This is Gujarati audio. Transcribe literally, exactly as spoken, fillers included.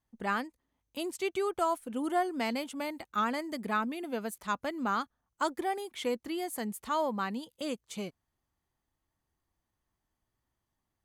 ઉપરાંત institute of rural management Anand ગ્રામીણ વ્યવસ્થાપનમાં અગ્રણી ક્ષેત્રીય સંસ્થાઓમાંની એક છે.